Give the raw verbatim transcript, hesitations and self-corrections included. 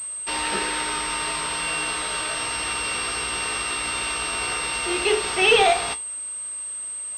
You can see it.